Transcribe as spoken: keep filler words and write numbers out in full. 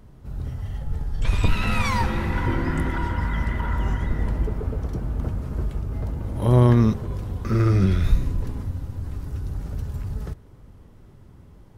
Um... Mm.